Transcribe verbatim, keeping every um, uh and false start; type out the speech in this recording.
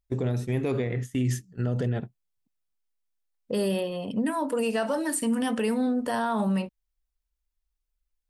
el conocimiento que decís no tener. Eh, no, porque capaz me hacen una pregunta o me